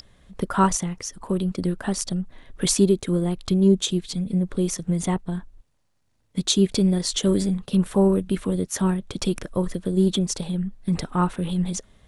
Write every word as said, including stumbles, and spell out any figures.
The Cossacks, according to their custom, proceeded to elect a new chieftain in the place of Mazeppa. The chieftain thus chosen came forward before the Tsar to take the oath of allegiance to him and to offer him his